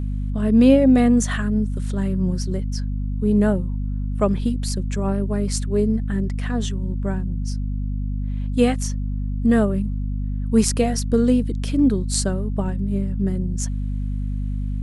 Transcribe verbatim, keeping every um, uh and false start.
By mere men's hand the flame was lit, we know, from heaps of dry waste whin and casual brands. Yet, knowing, we scarce believe it kindled so by mere men's